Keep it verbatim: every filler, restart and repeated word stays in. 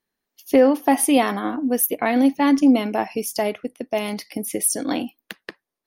Phil Fasciana was the only founding member who stayed with the band consistently.